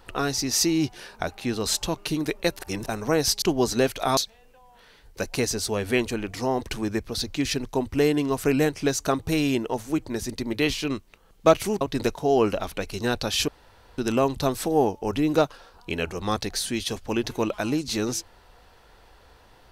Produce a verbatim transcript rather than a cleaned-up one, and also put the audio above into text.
I C C accused of stoking the ethnic unrest was left out. The cases were eventually dropped, with the prosecution complaining of relentless campaign of witness intimidation, but ruled out in the cold after Kenyatta showed to the long-term for Odinga in a dramatic switch of political allegiance